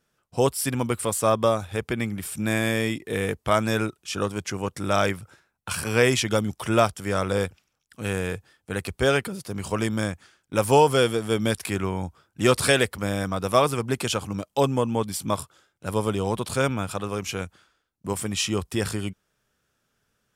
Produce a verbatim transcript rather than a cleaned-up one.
הוט סינמה בכפר סבא, הפנינג לפני אה, פאנל שאלות ותשובות לייב, אחרי שגם יוקלט ויעלה אה, ולה כפרק, אז אתם יכולים אה, לבוא ובאמת כאילו להיות חלק מהדבר הזה, ובלי קשר אנחנו מאוד מאוד מאוד נשמח לבוא ולראות אתכם. אחד הדברים שבאופן אישי אותי הכי